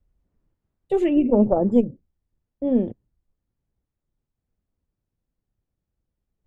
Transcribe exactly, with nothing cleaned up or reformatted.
就是一种环境。嗯。